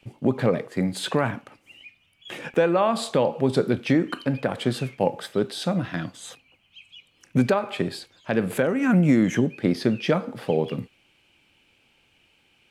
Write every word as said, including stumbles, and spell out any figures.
were collecting scrap. Their last stop was at the Duke and Duchess of Oxford's summer house. The Duchess had a very unusual piece of junk for them.